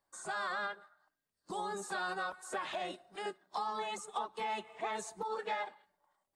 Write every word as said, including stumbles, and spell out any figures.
Saan, kun sanot sä hei, nyt olis okei, okay, Hesburger.